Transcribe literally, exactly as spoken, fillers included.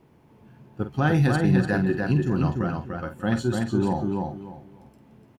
The play has been adapted into an opera by Francis Poulenc.